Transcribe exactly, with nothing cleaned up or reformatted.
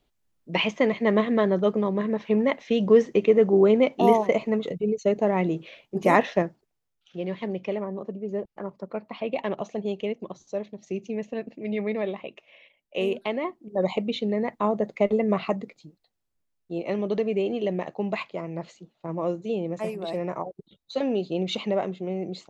بحس ان احنا مهما نضجنا ومهما فهمنا في جزء كده جوانا لسه اه احنا مش قادرين نسيطر عليه. انت بجد. عارفه، يعني واحنا بنتكلم عن النقطه دي بالذات انا افتكرت حاجه، انا اصلا هي كانت مؤثره في نفسيتي مثلا من يومين ولا حاجه. إيه، ايه. انا ما بحبش ان انا اقعد اتكلم مع حد كتير. يعني انا الموضوع ده بيضايقني لما اكون بحكي عن نفسي، فاهمه قصدي؟ يعني مثلا ما ايوه، بحبش ان ايوه. انا اقعد، خصوصا مش يعني مش احنا بقى مش مش